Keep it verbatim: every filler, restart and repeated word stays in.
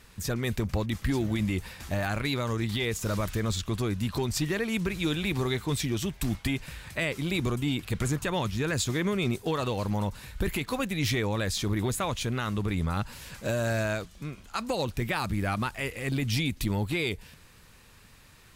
inizialmente un po' di più, quindi eh, arrivano richieste da parte dei nostri ascoltatori di consigliare libri. Io il libro che consiglio su tutti è il libro di, che presentiamo oggi, di Alessio Cremonini, Ora dormono, perché come ti dicevo Alessio, come stavo accennando prima, eh, a volte capita, ma è, è legittimo che